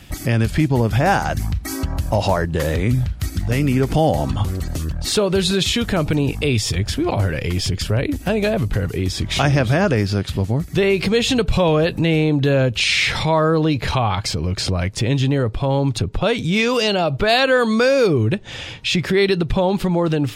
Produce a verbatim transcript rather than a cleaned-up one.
And if people have had a hard day, they need a poem. So there's this shoe company, Asics. We've all heard of Asics, right? I think I have a pair of Asics shoes. I have had Asics before. They commissioned a poet named uh, Charlie Cox, it looks like, to engineer a poem to put you in a better mood. She created the poem for more than